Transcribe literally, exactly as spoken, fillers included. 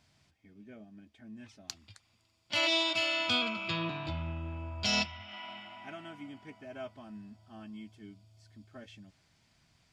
Here we go. I'm going to turn this on. I don't know if you can pick that up on, on YouTube. It's compression.